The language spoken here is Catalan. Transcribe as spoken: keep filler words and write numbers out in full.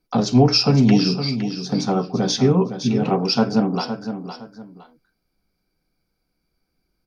Els murs són llisos, sense decoració i arrebossats en blanc.